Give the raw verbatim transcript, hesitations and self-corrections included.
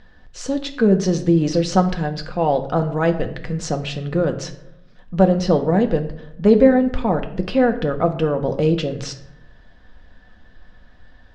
Such goods as these are sometimes called unripened consumption goods, but until ripened, they bear in part the character of durable agents.